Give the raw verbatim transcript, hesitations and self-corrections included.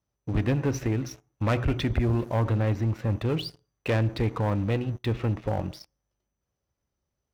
Within the cells, microtubule organizing centers can take on many different forms.